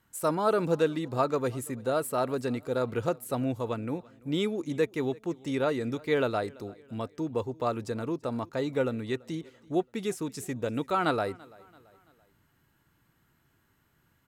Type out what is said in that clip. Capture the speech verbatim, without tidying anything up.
ಸಮಾರಂಭದಲ್ಲಿ ಭಾಗವಹಿಸಿದ್ದ ಸಾರ್ವಜನಿಕರ ಬೃಹತ್ ಸಮೂಹವನ್ನು ನೀವು ಇದಕ್ಕೆ ಒಪ್ಪುತ್ತೀರಾ ಎಂದು ಕೇಳಲಾಯಿತು ಮತ್ತು ಬಹುಪಾಲು ಜನರು ತಮ್ಮ ಕೈಗಳನ್ನು ಎತ್ತಿ ಒಪ್ಪಿಗೆ ಸೂಚಿಸಿದ್ದನ್ನು ಕಾಣಲಾಯಿತು.